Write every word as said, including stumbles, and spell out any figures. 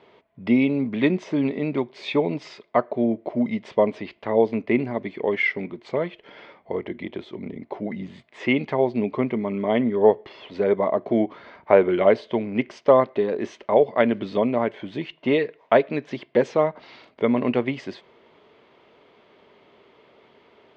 Den Blinzeln Induktionsakku Q I zwanzigtausend, den habe ich euch schon gezeigt. Heute geht es um den Q I zehntausend. Nun könnte man meinen, ja, pf, selber Akku, halbe Leistung, nix da. Der ist auch eine Besonderheit für sich. Der eignet sich besser, wenn man unterwegs ist.